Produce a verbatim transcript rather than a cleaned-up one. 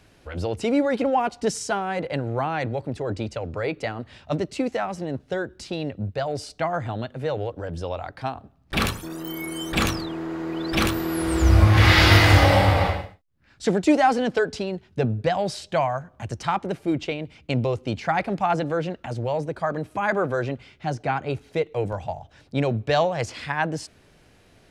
Revzilla T V, where you can watch, decide, and ride. Welcome to our detailed breakdown of the two thousand thirteen Bell Star helmet, available at Revzilla dot com. So for two thousand thirteen, the Bell Star, at the top of the food chain in both the tri-composite version as well as the carbon fiber version, has got a fit overhaul. You know, Bell has had this